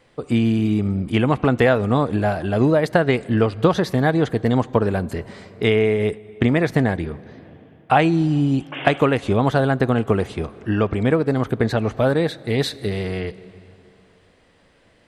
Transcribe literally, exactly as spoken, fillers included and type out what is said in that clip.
Y, y lo hemos planteado, ¿no? La, la duda esta de los dos escenarios que tenemos por delante. Eh, primer escenario, hay, hay colegio, vamos adelante con el colegio. Lo primero que tenemos que pensar los padres es... Eh,